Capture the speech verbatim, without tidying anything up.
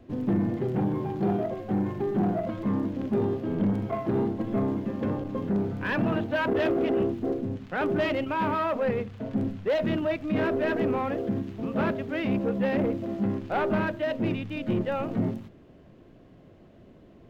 I'm gonna stop them kittens from playing in my hallway. They've been waking me up every morning about the break of day, about that beady-dee-dee-dum.